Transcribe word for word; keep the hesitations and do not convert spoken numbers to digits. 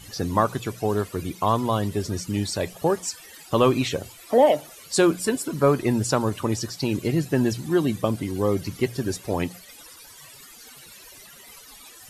and markets reporter for the online business news site Quartz. Hello, Isha. Hello. So since the vote in the summer of twenty sixteen, it has been this really bumpy road to get to this point.